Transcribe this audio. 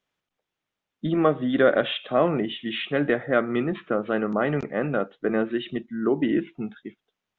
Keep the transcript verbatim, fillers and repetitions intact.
Immer wieder erstaunlich, wie schnell der Herr Minister seine Meinung ändert, wenn er sich mit Lobbyisten trifft.